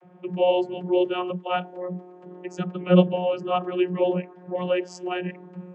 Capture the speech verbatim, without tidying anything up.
The balls will roll down the platform, except the metal ball is not really rolling, more like sliding.